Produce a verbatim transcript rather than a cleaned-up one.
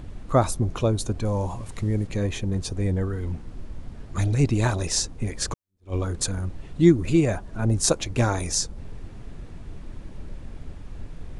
Craftsman closed the door of communication into the inner room. "My Lady Alice," he exclaimed in a low tone. "You here, and in such a guise!"